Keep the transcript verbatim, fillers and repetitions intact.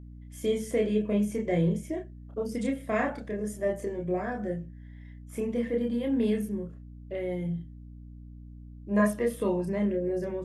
Se isso seria coincidência, ou se de fato, pela cidade ser nublada, se interferiria mesmo, é, nas pessoas, né, nas emoções.